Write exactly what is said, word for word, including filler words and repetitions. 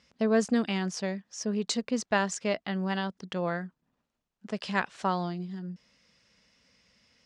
There was no answer, so he took his basket and went out the door, the cat following him.